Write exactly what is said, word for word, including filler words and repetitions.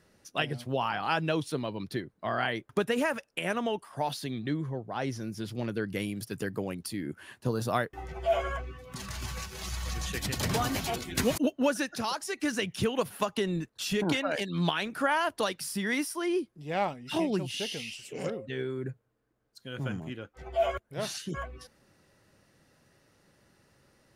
Like, yeah. It's wild. I know some of them too. All right. But they have Animal Crossing New Horizons as one of their games that they're going to tell us. All right. One w was it toxic because they killed a fucking chicken right. in Minecraft? Like, seriously? Yeah. You can't Holy kill chickens. Shit, it's rude. Dude. It's going to offend oh PETA. Yeah.